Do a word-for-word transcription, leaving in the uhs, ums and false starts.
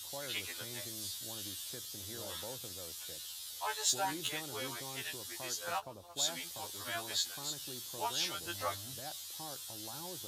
required was changing one of these chips in here or both of those chips. What we've done is we've gone to a part that's called a flash part, which is electronically programmable. That part allows